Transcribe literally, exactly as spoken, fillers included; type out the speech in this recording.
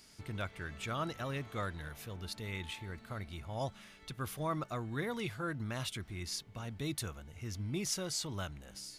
Conductor John Elliott Gardner filled the stage here at Carnegie Hall to perform a rarely heard masterpiece by Beethoven, his Missa Solemnis.